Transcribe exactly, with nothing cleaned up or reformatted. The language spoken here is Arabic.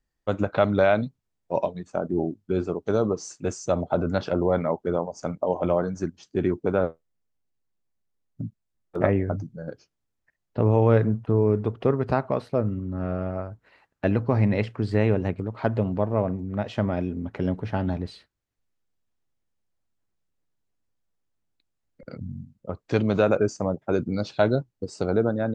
بدلة كاملة يعني، وقميص عادي وبليزر وكده، بس لسه ما حددناش ألوان أو كده مثلا، أو لو هننزل نشتري وكده. لا ما ايوه. حددناش. طب هو انتوا الدكتور بتاعكم اصلا آه، قال لكم هيناقشكوا ازاي، ولا هيجيب لكم حد من بره، ولا المناقشه ما ما كلمكوش عنها لسه؟ الترم ده لا لسه ما حددناش حاجة، بس غالبا يعني